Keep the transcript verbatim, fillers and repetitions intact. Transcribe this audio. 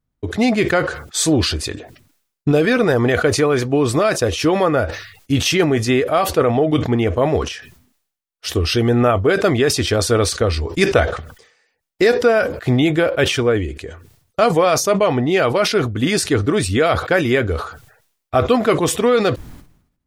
книги как слушатель. Наверное, мне хотелось бы узнать, о чем она и чем идеи автора могут мне помочь. Что ж, именно об этом я сейчас и расскажу. Итак, это книга о человеке. О вас, обо мне, о ваших близких, друзьях, коллегах. О том, как устроена